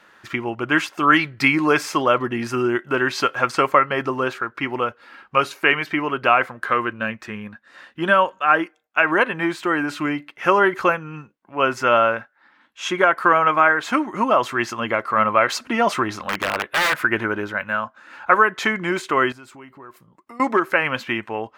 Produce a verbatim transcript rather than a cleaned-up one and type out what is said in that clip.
people, but there's three D-list celebrities that are, that are so, have so far made the list for people to most famous people to die from COVID nineteen. You know, I I read a news story this week. Hillary Clinton was uh she got coronavirus. Who who else recently got coronavirus? Somebody else recently got it. I forget who it is right now. I read two news stories this week where uber famous people